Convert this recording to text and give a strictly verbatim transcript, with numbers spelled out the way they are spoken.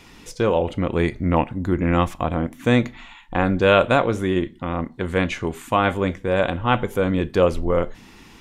Still ultimately not good enough, I don't think. And uh, that was the um, eventual five link there, and hypothermia does work.